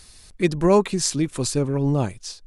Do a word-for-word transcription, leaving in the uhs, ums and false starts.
It broke his sleep for several nights.